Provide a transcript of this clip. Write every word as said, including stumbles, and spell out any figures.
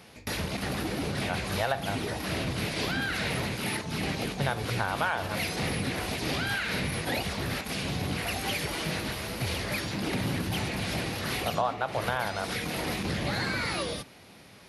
อย่างนี้แหละนะไม่น่ามีปัญหามากครับแล้วก็นับหัวหน้านะครับ